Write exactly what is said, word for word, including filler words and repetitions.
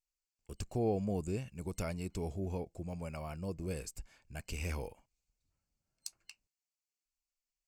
Utuko umuthi ni gutanyitwo huho kuma mwena wa northwest na kiheho.